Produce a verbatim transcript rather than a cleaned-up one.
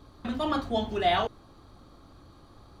มึงต้องมาทวงกูแล้ว